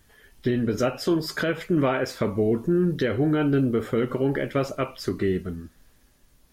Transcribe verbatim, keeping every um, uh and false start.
Den Besatzungskräften war es verboten, der hungernden Bevölkerung etwas abzugeben.